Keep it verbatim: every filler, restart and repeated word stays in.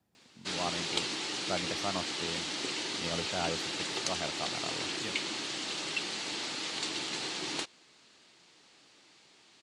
juo, niin kuin, tai mitä sanottiin, niin oli tää just kahdella kameralla. Joo.